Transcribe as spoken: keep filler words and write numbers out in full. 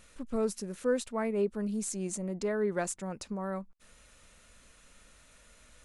Propose to the first white apron he sees in a dairy restaurant tomorrow.